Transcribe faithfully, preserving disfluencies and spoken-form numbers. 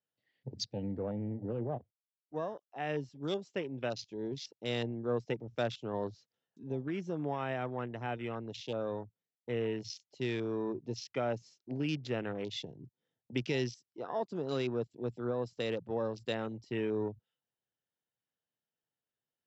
It's been going really well. Well, as real estate investors and real estate professionals, the reason why I wanted to have you on the show is to discuss lead generation. Because yeah, ultimately, with, with real estate, it boils down to